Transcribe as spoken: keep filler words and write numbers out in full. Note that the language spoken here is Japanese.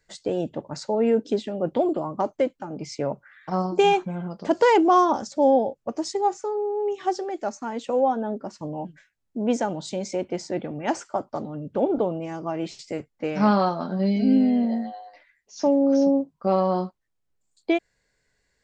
していいとか、そういう基準がどんどん上がっていったんですよ。あでなるほど。例えばそう私が住み始めた最初はなんかその、うん、ビザの申請手数料も安かったのにどんどん値上がりしてて、あーえー、うん、そっかそっか。